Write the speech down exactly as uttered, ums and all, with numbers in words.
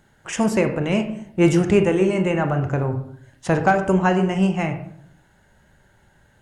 पक्षों से अपने ये झूठी दलीलें देना बंद करो। सरकार तुम्हारी नहीं है,